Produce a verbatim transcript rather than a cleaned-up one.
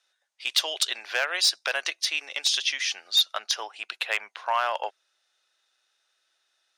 He taught in various Benedictine institutions until he became prior of